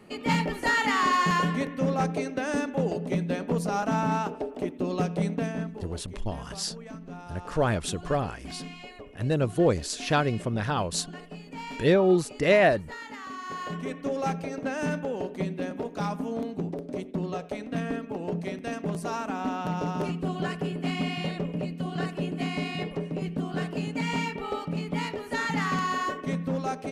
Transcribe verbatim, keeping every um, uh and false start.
Quindembo sará. Quitula quindembo, quindembo sará. Quitula quindembo. There was applause and a cry of surprise, and then a voice shouting from the house, "Bill's dead." Quitula quindembo, quindembo cavungo. Quitula quindembo, quindembo sará. Quitula quindembo, quitula quindembo, quitula quindembo, quindembo sará. Quitula